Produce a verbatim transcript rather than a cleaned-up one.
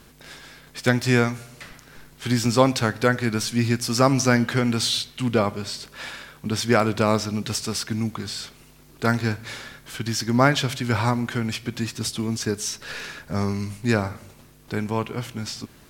Ich danke dir für diesen Sonntag. Danke, dass wir hier zusammen sein können, dass du da bist und dass wir alle da sind und dass das genug ist. Danke für diese Gemeinschaft, die wir haben können. Ich bitte dich, dass du uns jetzt ähm, ja, dein Wort öffnest.